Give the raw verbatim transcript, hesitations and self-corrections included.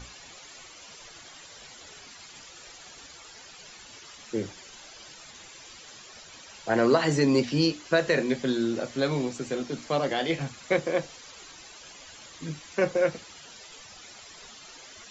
مم. انا ملاحظ ان في باترن في الافلام والمسلسلات اللي بتتفرج عليها.